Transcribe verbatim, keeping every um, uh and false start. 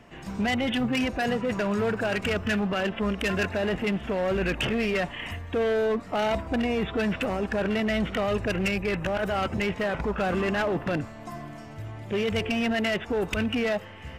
मैंने चूँकि ये पहले से डाउनलोड करके अपने मोबाइल फ़ोन के अंदर पहले से इंस्टॉल रखी हुई है, तो आपने इसको इंस्टॉल कर लेना है। इंस्टॉल करने के बाद आपने इसे ऐप को कर लेना है ओपन। तो ये देखें, ये मैंने इसको ओपन किया है।